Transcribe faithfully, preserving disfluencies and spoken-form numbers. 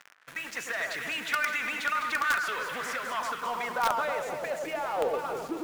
vinte e sete, vinte e oito e vinte e nove de março. Você é o nosso convidado especial.